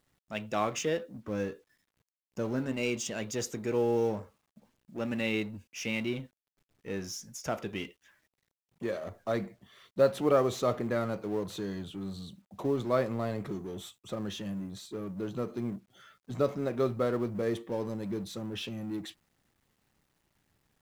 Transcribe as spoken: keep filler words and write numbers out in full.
like dog shit, but the lemonade, like just the good old lemonade shandy, is it's tough to beat. Yeah, I that's what I was sucking down at the World Series was Coors Light and Leinenkugels, summer shandies. So there's nothing, there's nothing that goes better with baseball than a good summer shandy.